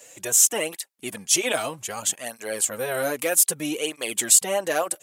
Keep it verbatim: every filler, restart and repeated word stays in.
distinct. Even Chino, Josh Andres Rivera, gets to be a major standout,